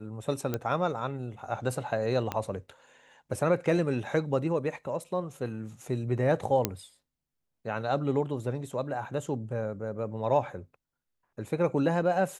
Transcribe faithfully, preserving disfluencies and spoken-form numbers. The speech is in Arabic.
المسلسل اللي اتعمل عن الاحداث الحقيقيه اللي حصلت. بس انا بتكلم الحقبه دي، هو بيحكي اصلا في ال... في البدايات خالص، يعني قبل لورد اوف ذا رينجز وقبل احداثه ب... ب... ب- بمراحل. الفكره كلها بقى